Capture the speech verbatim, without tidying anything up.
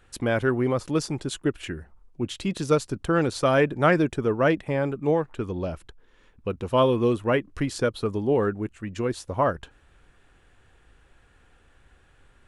this matter we must listen to Scripture, which teaches us to turn aside neither to the right hand nor to the left, but to follow those right precepts of the Lord which rejoice the heart.